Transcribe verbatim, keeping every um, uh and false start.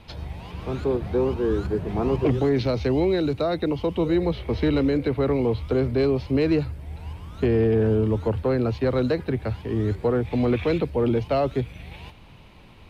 ¿Cuántos dedos de, de tu mano? Pues según el estado que nosotros vimos, posiblemente fueron los tres dedos media que lo cortó en la sierra eléctrica. Y por el, como le cuento, por el estado que